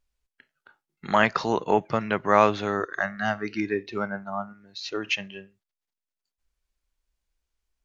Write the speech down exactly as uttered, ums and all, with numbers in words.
Michael opened a browser and navigated to an anonymous search engine.